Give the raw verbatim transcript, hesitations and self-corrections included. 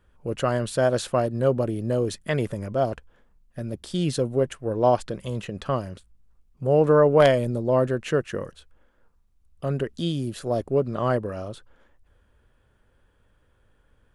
which I am satisfied nobody knows anything about, and the keys of which were lost in ancient times, moulder away in the larger churchyards, under eaves like wooden eyebrows,